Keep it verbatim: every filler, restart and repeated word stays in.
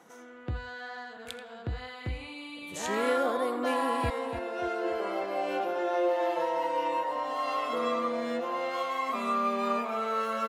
Shielding me.